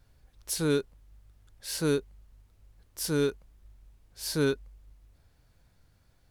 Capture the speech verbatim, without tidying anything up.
つ、す、つ、す。